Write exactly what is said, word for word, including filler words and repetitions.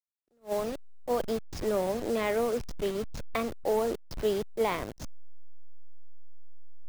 known for its long, narrow streets and all street lamps.